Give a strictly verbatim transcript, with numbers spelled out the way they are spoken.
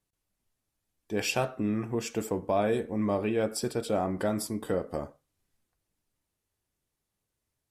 Der Schatten huschte vorbei und Maria zitterte am ganzen Körper.